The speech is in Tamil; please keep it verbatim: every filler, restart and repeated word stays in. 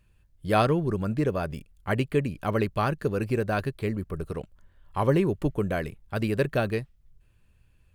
யாரோ ஒரு மந்திரவாதி அடிக்கடி அவளைப் பார்க்க வருகிறதாகக் கேள்விப்படுகிறோம் அவளே ஒப்புக் கொண்டாளே அது எதற்காக.